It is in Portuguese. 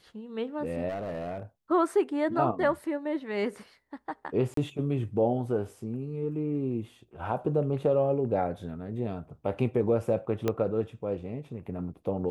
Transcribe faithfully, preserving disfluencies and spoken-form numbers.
E mesmo assim, Era, era. conseguia não ter o Não, filme às vezes. esses filmes bons assim, eles rapidamente eram alugados, né? Não adianta. Pra quem pegou essa época de locadora, tipo a gente, né? Que não é muito tão